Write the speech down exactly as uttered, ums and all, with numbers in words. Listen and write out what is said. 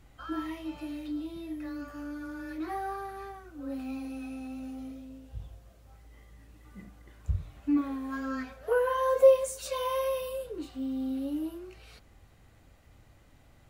Why didn't you gone away? My world is changing.